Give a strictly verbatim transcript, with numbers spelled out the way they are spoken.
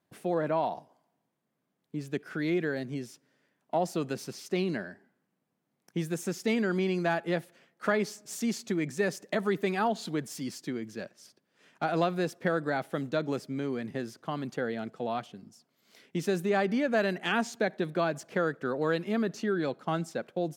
for it all. He's the creator and he's also the sustainer. He's the sustainer, meaning that if Christ ceased to exist, everything else would cease to exist. I love this paragraph from Douglas Moo in his commentary on Colossians. He says, the idea that an aspect of God's character or an immaterial concept holds